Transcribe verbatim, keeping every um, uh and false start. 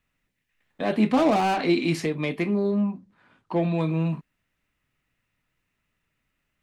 La tipa va y, y se mete en un, como en un